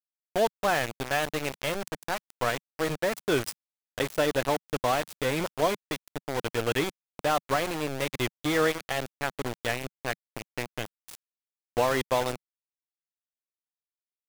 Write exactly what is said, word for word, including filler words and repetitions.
More plans demanding an end to tax breaks for investors. They say the Help to Buy scheme won't fix affordability without reining in negative gearing and capital gains tax concessions. Worried volunteers